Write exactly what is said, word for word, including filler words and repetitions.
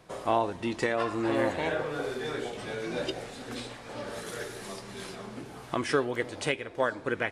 All the details in there. I'm sure we'll get to take it apart and put it back